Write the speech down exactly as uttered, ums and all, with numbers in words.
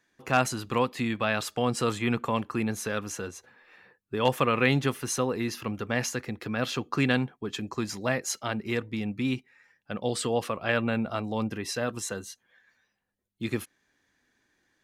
podcast is brought to you by our sponsors, Unicorn Cleaning Services. They offer a range of facilities from domestic and commercial cleaning, which includes Let's and Airbnb, and also offer ironing and laundry services. You can